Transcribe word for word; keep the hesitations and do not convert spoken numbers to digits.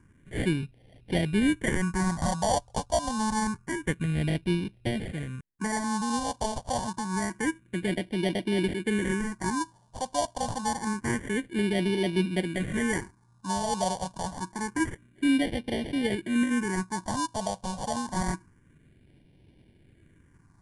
C. Jadi keuntungan obat akan menurun untuk menghadapi pasien. Dalam dunia pasca antibiotik, pejabat-pejabat medis itu meremehkan setiap prosedur invasif menjadi lebih berbahaya, mulai dari operasi kritis hingga operasi yang umum dilakukan pada pasien berat.